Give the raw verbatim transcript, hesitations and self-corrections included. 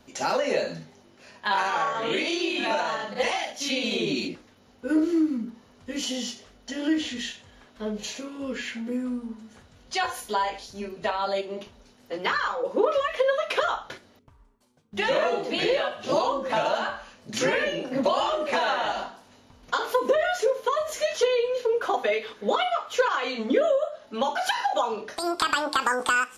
Italian. Arrivederci. Mmm, this is delicious and so smooth. Just like you, darling. And now, who would like another cup? Don't be a plonker, drink vodka! And for those who fancy a change from coffee, why not try new Mocha Choco Bonk? Binka, banka, bonka.